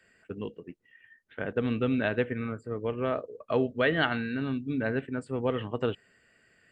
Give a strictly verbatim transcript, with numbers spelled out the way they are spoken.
في النقطه دي. فده من ضمن اهدافي ان انا اسافر بره، او بعيدا عن ان انا من ضمن اهدافي ان انا اسافر بره عشان خاطر